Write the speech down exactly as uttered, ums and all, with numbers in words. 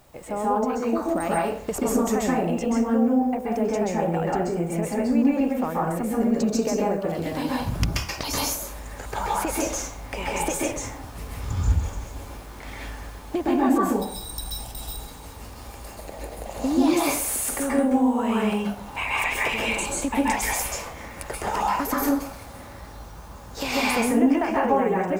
So, so I want to incorporate this muscle training into my normal everyday training that I do with him. So it's really, really fun. It's something we do together regularly. Sit. Good. Sit. Move my muzzle. Yes. Good boy. Very, very good. Move my twist. Good boy. Muzzle. Yes. And look at that body language.